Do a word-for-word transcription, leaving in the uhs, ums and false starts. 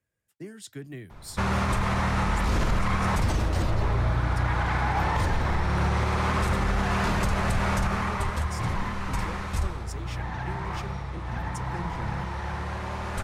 There's good news.